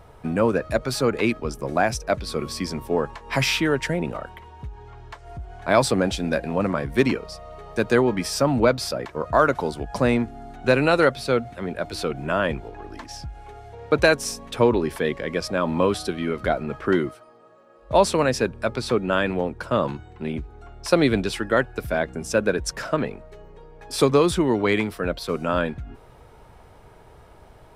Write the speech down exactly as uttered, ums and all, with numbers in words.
know that episode eight was the last episode of season four, Hashira training arc. I also mentioned that in one of my videos that there will be some website or articles will claim that another episode, I mean episode nine, will release. But that's totally fake. I guess now most of you have gotten the proof. Also, when I said episode nine won't come, some even disregarded the fact and said that it's coming. So those who were waiting for an episode nine,